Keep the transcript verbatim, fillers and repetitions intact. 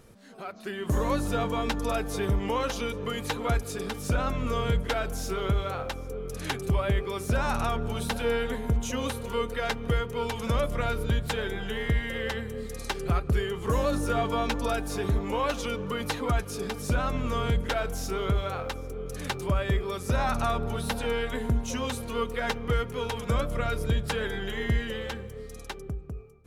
А ты в розовом платье, может быть, хватит со мной играться. Твои глаза опустили, чувства как пепел вновь разлетелись. А ты в розовом платье, может быть, хватит со мной играться. Твои глаза опустили, чувства как пепел вновь разлетелись.